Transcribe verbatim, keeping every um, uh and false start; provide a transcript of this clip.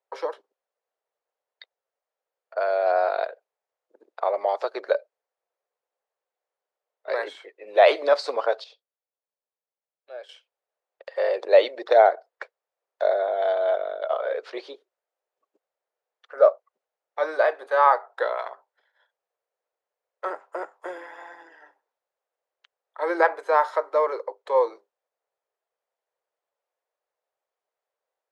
عشر آه على ما اعتقد لا، ماشي اللعيب نفسه ما خدش. ماشي آه اللعيب بتاعك آه افريقي؟ لا. هل اللعيب بتاعك هل اللعيب بتاعك خد دوري الابطال